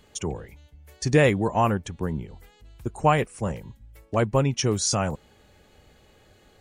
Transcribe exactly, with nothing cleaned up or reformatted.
story. Today, we're honored to bring you The Quiet Flame, Why Bunny Chose Silence.